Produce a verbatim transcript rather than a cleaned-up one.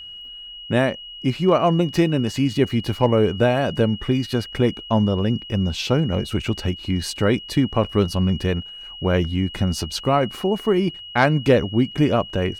Now, if you are on LinkedIn and it's easier for you to follow there, then please just click on the link in the show notes, which will take you straight to Podfluence on LinkedIn, where you can subscribe for free and get weekly updates